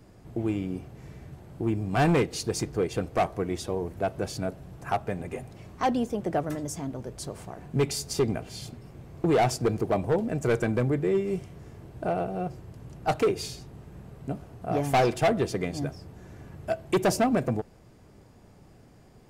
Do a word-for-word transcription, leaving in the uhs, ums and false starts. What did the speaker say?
we we manage the situation properly so that does not happen again. How do you think the government has handled it so far? Mixed signals. We asked them to come home and threaten them with a uh, a case, no, uh, yes. file charges against yes. them. Uh, it has now metamorphosed.